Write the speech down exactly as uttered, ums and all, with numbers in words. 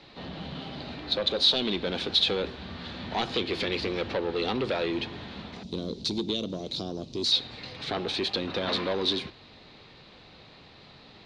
So it's got so many benefits to it. I think, if anything, they're probably undervalued. You know, to get be able to buy a car like this for under fifteen thousand dollars is